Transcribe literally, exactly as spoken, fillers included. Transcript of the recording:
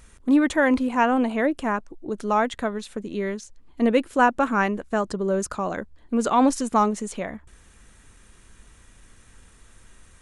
When he returned, he had on a hairy cap with large covers for the ears and a big flap behind that fell to below his collar and was almost as long as his hair.